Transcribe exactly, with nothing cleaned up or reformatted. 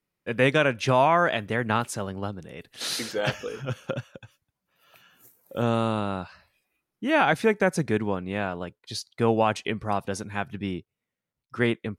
They got a jar and they're not selling lemonade. Exactly. uh, yeah, I feel like that's a good one. Yeah, like just go watch improv. Doesn't have to be great imp-